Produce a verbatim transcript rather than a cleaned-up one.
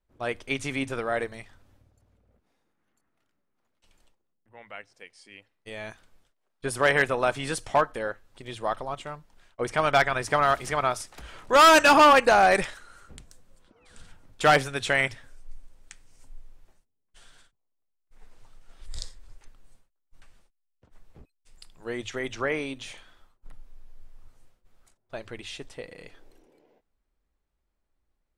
Like, A T V to the right of me. I'm going back to take C. Yeah. Just right here to the left. He's just parked there. Can you just rocket launcher him? Oh, he's coming back on. He's coming on. He's coming on us. Run! Oh, I died. Drives in the train. Rage, rage, rage. Playing pretty shitty.